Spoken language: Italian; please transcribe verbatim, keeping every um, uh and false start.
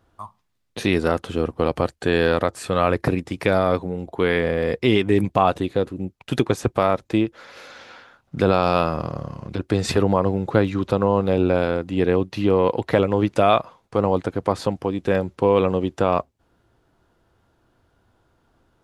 no? Sì, esatto, cioè per quella parte razionale, critica comunque ed empatica, tu- tutte queste parti della- del pensiero umano comunque aiutano nel dire, oddio, ok, la novità, poi una volta che passa un po' di tempo, la novità